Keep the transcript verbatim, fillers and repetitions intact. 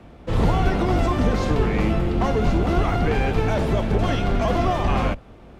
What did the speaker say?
Chronicles of history are as rapid as the blink of an eye.